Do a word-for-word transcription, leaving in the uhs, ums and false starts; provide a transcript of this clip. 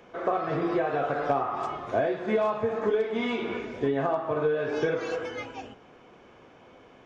नहीं किया जा सकता। ऐसी ऑफिस खुलेगी कि यहाँ पर जो है सिर्फ